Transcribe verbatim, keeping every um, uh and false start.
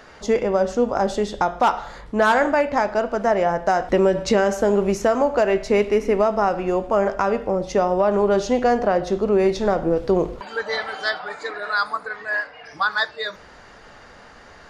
છે એવા શુભ આશીષ આપવા નારણભાઈ ઠાકર પધાર્યા હતા। તેમજ જ્યાં સંઘ વિસામો કરે છે તે સેવાભાવીઓ પણ આવી પહોંચ્યા હોવાનું રજનીકાંત રાજગુરુએ જણાવ્યું હતું।